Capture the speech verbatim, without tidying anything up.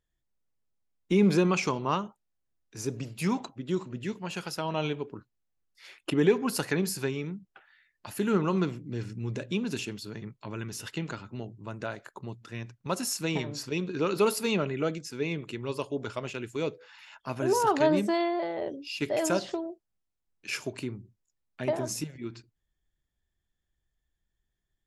אם זה מה שהוא אמר, זה בדיוק, בדיוק, בדיוק מה שחסר עונה לליברפול. כי בליברפול שחקנים שבעים, אפילו הם לא מודעים לזה שהם שבעים, אבל הם משחקים ככה, כמו ון דייק, כמו טרנט. מה זה שבעים? שבעים, זה לא שבעים, אני לא אגיד שבעים, כי הם לא זכו בחמש אליפויות, אבל זה שחקנים שקצת שחוקים. האינטנסיביות.